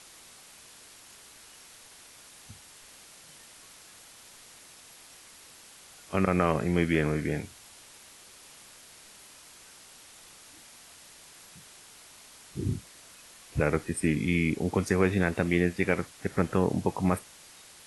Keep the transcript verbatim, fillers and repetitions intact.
Oh, no, no, y muy bien, muy bien. Claro que sí. Y un consejo adicional también es llegar de pronto un poco más